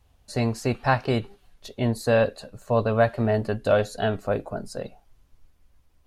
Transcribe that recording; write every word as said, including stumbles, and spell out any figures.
Using the package insert for the recommended dose and frequency.